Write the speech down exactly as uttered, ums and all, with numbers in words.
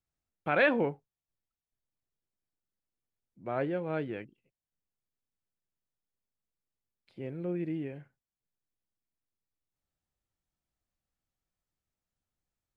Parejo. Vaya, vaya. ¿Quién lo diría?